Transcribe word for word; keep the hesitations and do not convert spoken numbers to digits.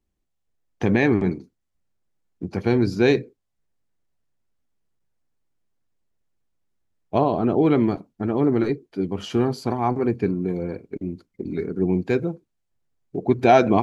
تماما. انت فاهم ازاي؟ اه، انا اول لما انا اول لما لقيت برشلونه الصراحه عملت ال- ال- ال- الريمونتادا، وكنت قاعد مع